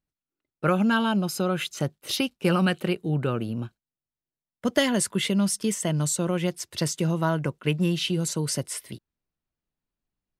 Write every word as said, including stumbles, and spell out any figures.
Prohnala nosorožce tři kilometry údolím. Po téhle zkušenosti se nosorožec přestěhoval do klidnějšího sousedství.